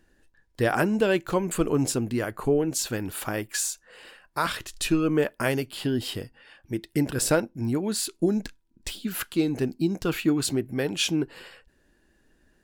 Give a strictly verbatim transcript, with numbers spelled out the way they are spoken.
Der andere kommt von unserem Diakon Sven Feix. Acht Türme, eine Kirche mit interessanten News und tiefgehenden Interviews mit Menschen,